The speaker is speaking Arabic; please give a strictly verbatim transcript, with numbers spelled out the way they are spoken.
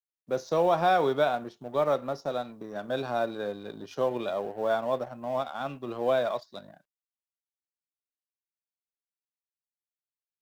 بس هو هاوي بقى مش مجرد مثلًا بيعملها ل ل لشغل أو هو يعني واضح إن هو عنده الهواية أصلًا يعني.